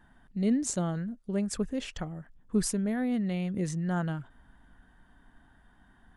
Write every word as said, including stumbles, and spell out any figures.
Ninsun links with Ishtar, whose Sumerian name is Nana.